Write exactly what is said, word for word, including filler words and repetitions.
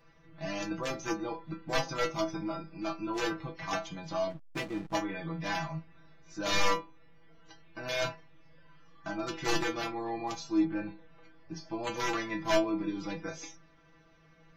And the bird said, no, Boston Red Sox said not, not, nowhere to put Kochman, so I'm thinking it's probably going to go down. So, eh, another trade deadline, we're almost sleeping. His phones were ringing probably, but it was like this.